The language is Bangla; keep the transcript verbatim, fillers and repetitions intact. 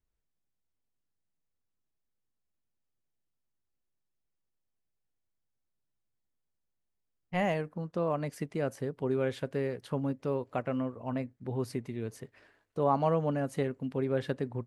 হ্যাঁ, এরকম তো অনেক স্মৃতি আছে, পরিবারের সাথে সময় তো কাটানোর অনেক বহু স্মৃতি রয়েছে। তো আমারও মনে আছে এরকম পরিবারের সাথে ঘুরতে